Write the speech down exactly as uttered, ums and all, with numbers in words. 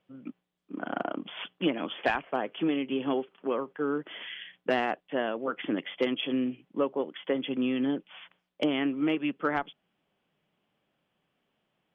uh, you know, staffed by a community health worker that uh, works in extension, local extension units, and maybe perhaps